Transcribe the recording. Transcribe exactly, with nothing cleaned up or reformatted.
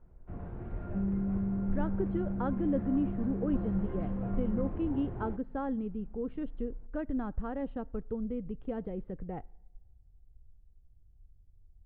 Truck च अग्ग लग्गनी शुरू होई जंदी ऐ ते लोकें गी अग्ग स्हालने दी कोशश च घटना थाह्रै शा परतोंदे दिक्खेआ जाई सकदा ऐ।